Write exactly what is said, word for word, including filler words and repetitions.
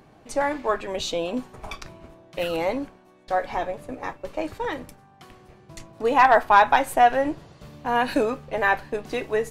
to our embroidery machine and start having some applique fun. We have our five by seven uh, hoop, and I've hooped it with